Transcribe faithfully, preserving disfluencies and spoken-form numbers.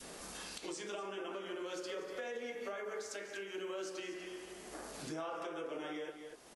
उसी तरह हमने नमल यूनिवर्सिटी, पहली प्राइवेट सेक्टर यूनिवर्सिटी देहात के अंदर बनाई है।